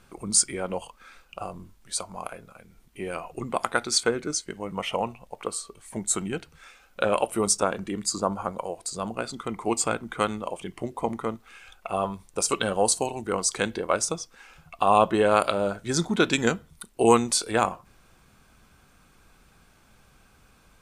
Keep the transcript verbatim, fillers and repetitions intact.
für uns eher noch, ähm, ich sag mal, ein, ein eher unbeackertes Feld ist. Wir wollen mal schauen, ob das funktioniert, äh, ob wir uns da in dem Zusammenhang auch zusammenreißen können, kurz halten können, auf den Punkt kommen können. Ähm, das wird eine Herausforderung. Wer uns kennt, der weiß das. Aber äh, wir sind guter Dinge und ja,